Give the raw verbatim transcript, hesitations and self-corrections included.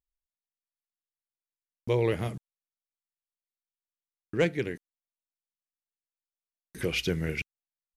bowling hat, regular customers